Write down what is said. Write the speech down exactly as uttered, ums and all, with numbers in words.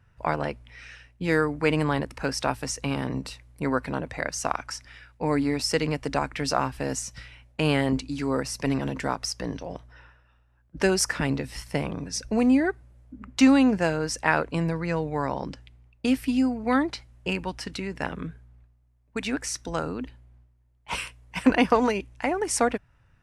Or like you're waiting in line at the post office and you're working on a pair of socks. Or you're sitting at the doctor's office and you're spinning on a drop spindle. Those kind of things. When you're doing those out in the real world, if you weren't able to do them, would you explode? And I only, I only sort of